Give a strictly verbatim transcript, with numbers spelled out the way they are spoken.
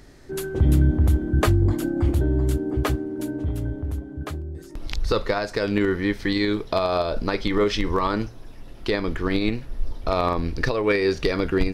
What's up, guys? Got a new review for you. Uh, Nike Roshe Run Gamma Green. Um, the colorway is Gamma Green.